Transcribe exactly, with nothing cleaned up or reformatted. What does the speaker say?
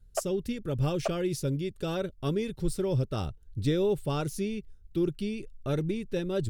સૌથી પ્રભાવશાળી સંગીતકાર અમીર ખુસરો હતા, જેઓ ફારસી, તુર્કી, અરબી તેમજ